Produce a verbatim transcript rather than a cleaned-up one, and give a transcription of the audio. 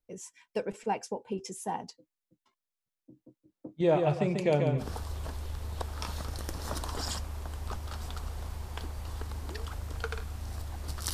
that reflects what Peter said? Yeah, yeah I think... I think um,